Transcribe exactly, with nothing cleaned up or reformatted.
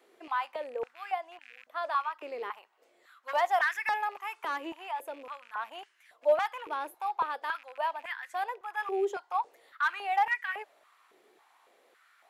Michael Lobo यांनी मोठा दावा केलेला आहे. गोव्याच्या राजकारणामध्ये काहीही असंभव नाही. गोव्यातील वास्तव पाहता गोव्यामध्ये अचानक बदल होऊ शकतो. आम्ही येणाऱ्या काही